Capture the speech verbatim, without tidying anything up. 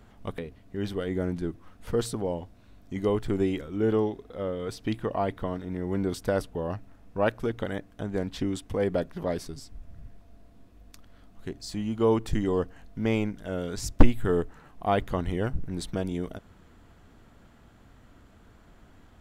Okay, here's what you're gonna do. First of all, you go to the little uh, speaker icon in your Windows taskbar, right click on it, and then choose playback devices. Okay, so you go to your main uh, speaker icon here in this menu.